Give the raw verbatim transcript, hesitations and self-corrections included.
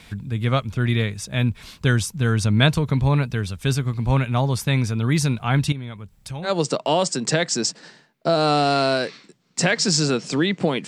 They give up in thirty days. And there's there's a mental component, there's a physical component, and all those things. And the reason I'm teaming up with Tony travels to Austin, Texas. Uh, Texas is a three point